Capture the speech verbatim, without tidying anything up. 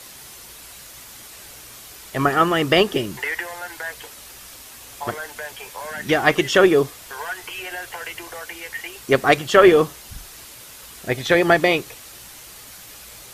In my online banking. Do you do online banking? Online my, banking, alright. Yeah, I can show you. Run D L L thirty-two dot E X E. Yep, I can show you. I can show you my bank.